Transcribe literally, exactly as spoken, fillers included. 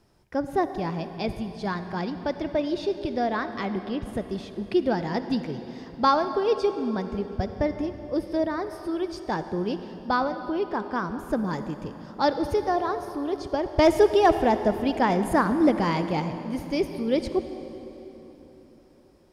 कब्जा किया है, ऐसी जानकारी पत्र परिषद के दौरान एडवोकेट सतीश उके द्वारा दी गई। बावनकुळे जब मंत्री पद पर थे उस दौरान सूरज तातोड़े बावनकुळे का काम संभालते थे और उसी दौरान सूरज पर पैसों की अफरा तफरी का इल्जाम लगाया गया है, जिससे सूरज को